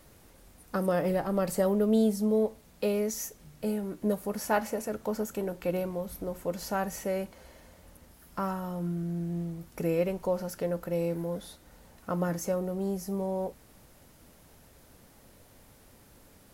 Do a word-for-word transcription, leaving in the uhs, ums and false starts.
Amar, el amarse a uno mismo es eh, no forzarse a hacer cosas que no queremos, no forzarse a um, creer en cosas que no creemos. Amarse a uno mismo